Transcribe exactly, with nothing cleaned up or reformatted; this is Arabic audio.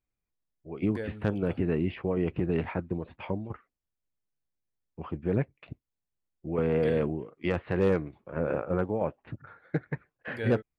وايه، جامد وتستنى والله. كده ايه شويه كده إيه لحد ما تتحمر، واخد بالك. و- جامد. ويا سلام، آه، انا جوعت. هي جامد.